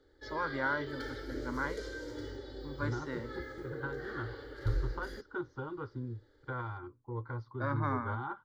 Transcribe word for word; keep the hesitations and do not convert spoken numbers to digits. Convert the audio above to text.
Só a viagem, outras coisas a mais? Não vai Nada ser. De verdade, não. Eu tô só descansando, assim, pra colocar as coisas uhum. no lugar.